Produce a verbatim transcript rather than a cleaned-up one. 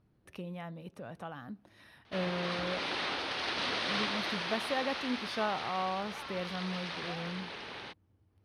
kényelmétől talán. Ö, most itt beszélgetünk, és a, a, azt érzem, hogy... Ö,